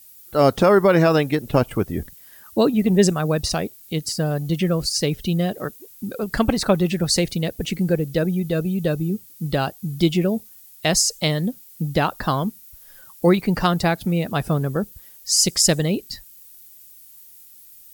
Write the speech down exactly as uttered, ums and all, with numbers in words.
Uh, tell everybody how they can get in touch with you. Well, you can visit my website. It's uh, Digital Safety Net, or the company's called Digital Safety Net, but you can go to w w w dot digital s n dot com, or you can contact me at my phone number, six seven eight